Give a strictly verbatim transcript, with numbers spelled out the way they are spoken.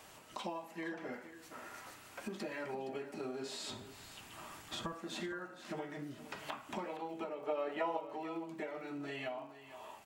cloth here to just to add a little bit to this surface here, and we can put a little bit of uh, yellow glue down in the uh,